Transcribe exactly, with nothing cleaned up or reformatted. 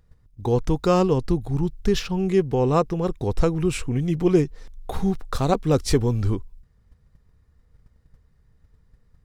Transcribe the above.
গতকাল অত গুরুত্বের সঙ্গে বলা তোমার কথাগুলো শুনিনি বলে খুব খারাপ লাগছে বন্ধু।